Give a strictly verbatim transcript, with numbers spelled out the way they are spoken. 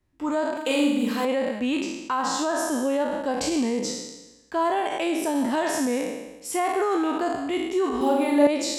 पुरक एहि बिहाड़िक बीच आश्वस्त होयब कठिन अछि, कारण एहि संघर्षमे सैकड़ों लोकक मृत्यु भऽ गेल अछि।